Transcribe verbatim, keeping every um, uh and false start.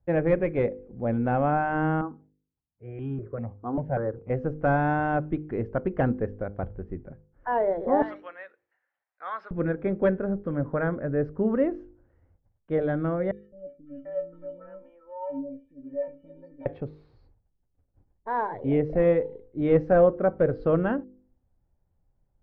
Mira, fíjate que, bueno, andaba. Y bueno, vamos a ver. Esta está, pic está picante, esta partecita. Ay, ay, vamos ay. A poner, vamos a suponer que encuentras a tu mejor amigo. Descubres que la novia de tu mejor amigo le cachos. Ay, y ese, y esa otra persona